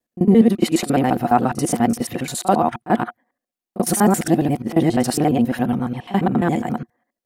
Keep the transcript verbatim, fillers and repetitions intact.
Nu diskuterar man i alla fall att det svenska språket skapar. Och så sen skriver man inte det så länge för att man är hemma med den.